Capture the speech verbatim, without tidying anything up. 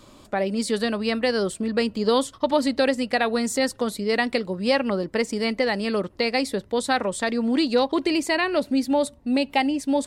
Para inicios de noviembre de dos mil veintidós, opositores nicaragüenses consideran que el gobierno del presidente Daniel Ortega y su esposa Rosario Murillo utilizarán los mismos mecanismos